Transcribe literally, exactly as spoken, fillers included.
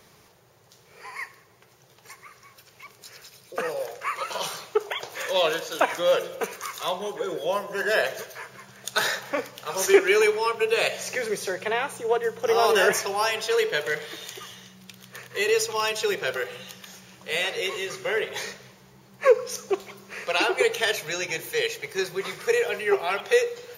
Oh, oh, this is good. I'm going to be warm today. I'm going to be really warm today. Excuse me, sir. Can I ask you what you're putting oh, on there? Oh, that's Hawaiian chili pepper. It is Hawaiian chili pepper. And it is burning. But I'm going to catch really good fish because when you put it under your armpit,